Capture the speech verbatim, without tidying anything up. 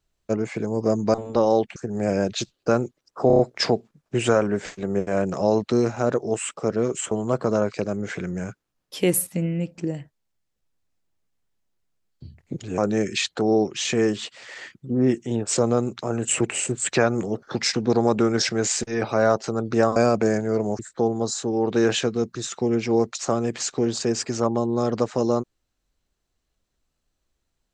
Güzel bir film o. Ben bana da altı film ya. Yani cidden çok çok güzel bir film yani. Aldığı her Oscar'ı sonuna kadar hak eden bir film ya. Kesinlikle. Hani işte o şey, bir insanın hani suçsuzken o suçlu duruma dönüşmesi, hayatının bir an bayağı beğeniyorum. O hasta olması, orada yaşadığı psikoloji, o hapishane psikolojisi eski zamanlarda falan.